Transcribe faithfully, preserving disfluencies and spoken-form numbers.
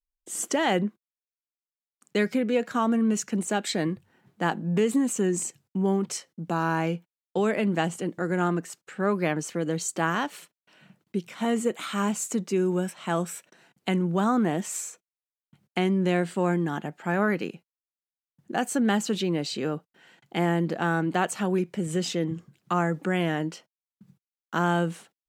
Instead, there could be a common misconception that businesses won't buy or invest in ergonomics programs for their staff because it has to do with health and wellness and therefore not a priority. That's a messaging issue. And um, that's how we position our brand of